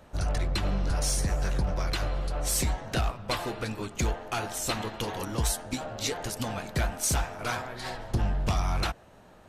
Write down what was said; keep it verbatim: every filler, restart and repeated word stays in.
La tribuna se derrumbará. Si de abajo vengo yo alzando todos los billetes, no me alcanzará.